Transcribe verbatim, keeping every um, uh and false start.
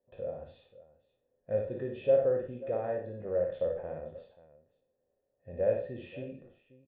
to us. As the Good Shepherd, he guides and directs our paths. And as his sheep,